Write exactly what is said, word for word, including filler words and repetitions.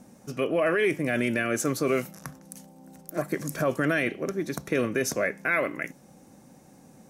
But what I really think I need now is some sort of rocket-propelled grenade. What if we just peel them this way? That would make